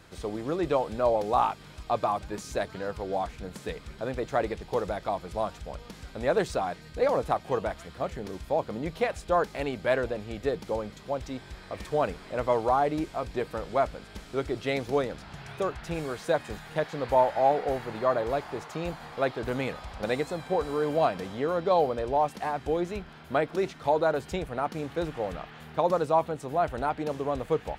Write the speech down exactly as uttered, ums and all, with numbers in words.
So we really don't know a lot about this secondary for Washington State. I think they try to get the quarterback off his launch point. On the other side, they got one of the top quarterbacks in the country in Luke Falk. I mean, you can't start any better than he did, going twenty of twenty, and a variety of different weapons. You look at James Williams, thirteen receptions, catching the ball all over the yard. I like this team. I like their demeanor. And I think it's important to rewind. A year ago when they lost at Boise, Mike Leach called out his team for not being physical enough, called out his offensive line for not being able to run the football.